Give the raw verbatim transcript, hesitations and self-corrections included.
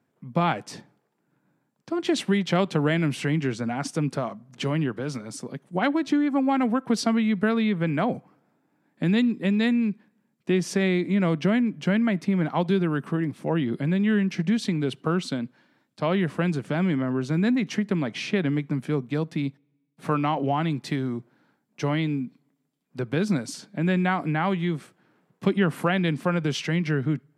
But don't just reach out to random strangers and ask them to join your business. Like, why would you even want to work with somebody you barely even know? And then, and then they say, you know, join, join my team and I'll do the recruiting for you. And then you're introducing this person to all your friends and family members. And then they treat them like shit and make them feel guilty for not wanting to join the business. And then now, now you've put your friend in front of the stranger who